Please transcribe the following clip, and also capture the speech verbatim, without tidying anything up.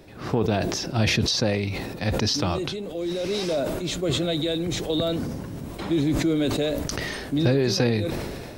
For that, I should say at the start, there is a